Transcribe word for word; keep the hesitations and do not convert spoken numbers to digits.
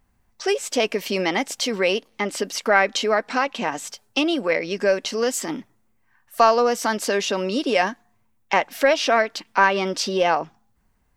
Please take a few minutes to rate and subscribe to our podcast anywhere you go to listen. Follow us on social media at Fresh Art I N T L.